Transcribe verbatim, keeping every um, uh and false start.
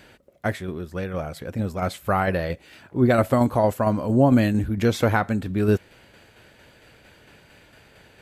Actually, it was later last week. I think it was last Friday. We got a phone call from a woman who just so happened to be listening.